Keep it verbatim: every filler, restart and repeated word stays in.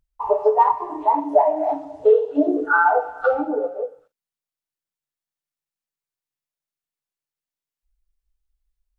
The potassium transplant, eighteen hours, ten minutes.